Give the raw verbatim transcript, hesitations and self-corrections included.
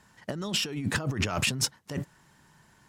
and they'll show you coverage options that